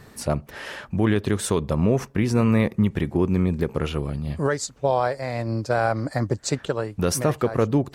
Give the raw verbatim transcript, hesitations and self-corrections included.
Более трехсот домов признаны непригодными для проживания. Доставка продуктов